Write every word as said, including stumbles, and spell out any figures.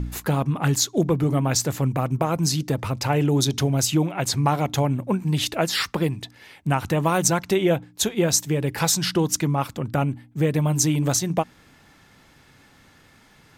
Aufgaben als Oberbürgermeister von Baden-Baden sieht der parteilose Thomas Jung als Marathon und nicht als Sprint. Nach der Wahl sagte er, zuerst werde Kassensturz gemacht und dann werde man sehen, was in Baden